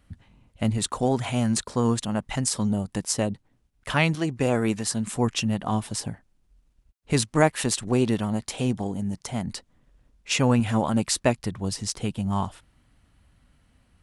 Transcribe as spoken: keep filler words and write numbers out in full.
and his cold hands closed on a pencil note that said, "Kindly bury this unfortunate officer." His breakfast waited on a table in the tent, showing how unexpected was his taking off.